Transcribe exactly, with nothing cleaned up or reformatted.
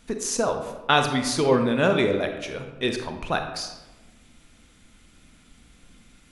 itself, as we saw in an earlier lecture, is complex.